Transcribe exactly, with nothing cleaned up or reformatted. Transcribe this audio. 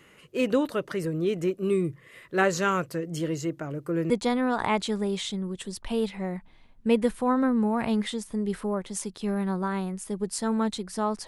et d'autres prisonniers détenus. La junte, dirigée par le colonel. The general adulation which was paid her made the former more anxious than before to secure an alliance that would so much exalt